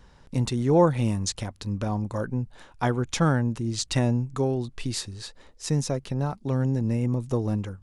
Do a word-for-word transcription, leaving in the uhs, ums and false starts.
Into your hands, Captain Baumgarten, I return these ten gold pieces, since I cannot learn the name of the lender.